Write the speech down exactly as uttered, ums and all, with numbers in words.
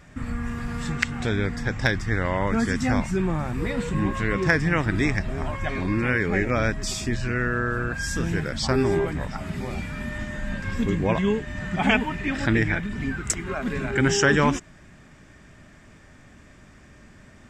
这就太太推手诀窍，嗯，这个太推手很厉害啊。我们这有一个七十四岁的山东老头，回国了，很厉害，跟那摔跤。